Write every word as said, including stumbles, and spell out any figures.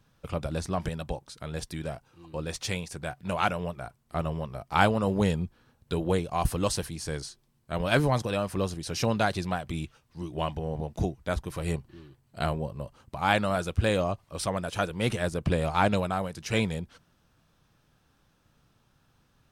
a club that let's lump it in a box and let's do that mm. or let's change to that. No, I don't want that. I don't want that. I want to win the way our philosophy says. And well, everyone's got their own philosophy. So Sean Dyche's might be route one, boom, boom, boom. Cool, that's good for him mm. and whatnot. But I know as a player or someone that tries to make it as a player, I know when I went to training,